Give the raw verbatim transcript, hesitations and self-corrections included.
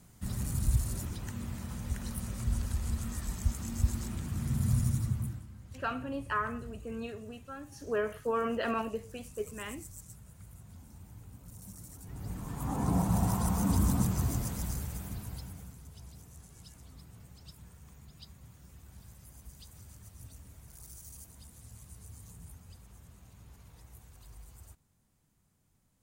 Companies armed with new weapons were formed among the Free State men.